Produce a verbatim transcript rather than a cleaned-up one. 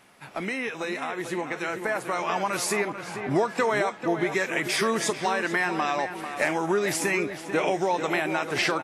Immediately, obviously won't get there fast, but I want to see them work their way up where we get a true supply-demand model, and we're really seeing the overall demand, not the short